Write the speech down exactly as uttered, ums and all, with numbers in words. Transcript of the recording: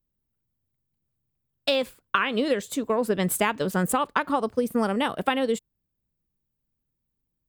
If I knew there's two girls that have been stabbed that was unsolved, I'd call the police and let them know. If I know there's